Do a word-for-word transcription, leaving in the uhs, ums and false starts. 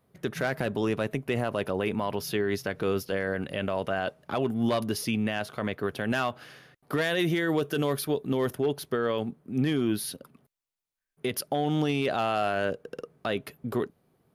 the track, I believe. I think they have like a late model series that goes there and, and all that. I would love to see NASCAR make a return. Now, granted, here with the North, North Wilkesboro news, it's only uh, like gr-